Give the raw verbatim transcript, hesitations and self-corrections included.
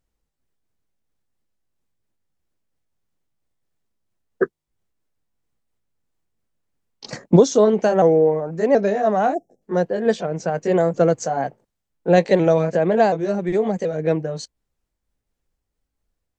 بص، هو انت لو الدنيا ضيقة معاك ما تقلش عن ساعتين او ثلاث ساعات، لكن لو هتعملها قبلها بيوم هتبقى جامدة.